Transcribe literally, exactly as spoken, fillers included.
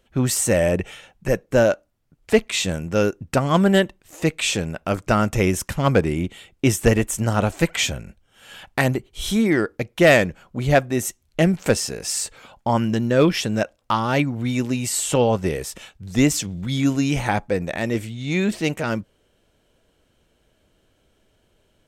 who said that the fiction, the dominant fiction of Dante's comedy is that it's not a fiction. And here, again, we have this emphasis on the notion that I really saw this. This really happened. And if you think I'm